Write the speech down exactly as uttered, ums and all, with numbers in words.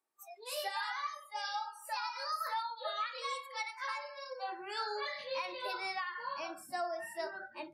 So, so, so, so, Mommy's gonna cut the roof and put it up, and so it's so, and